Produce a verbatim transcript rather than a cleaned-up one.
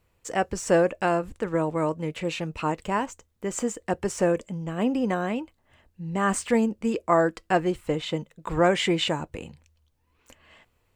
This episode of the Real World Nutrition Podcast. This is episode ninety-nine, Mastering the Art of Efficient Grocery Shopping.